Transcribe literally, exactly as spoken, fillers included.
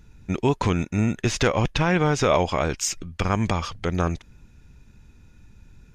In Urkunden ist der Ort teilweise auch als Brambach benannt.